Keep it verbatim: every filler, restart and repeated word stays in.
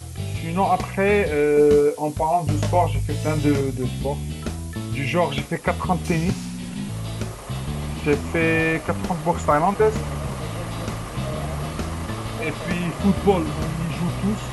Sinon, après, euh, en parlant de sport, j'ai fait plein de, de sports. Du genre, j'ai fait quatre ans de tennis. J'ai fait quatre ans de boxe thaïlandaise. Et puis, football, on y joue tous.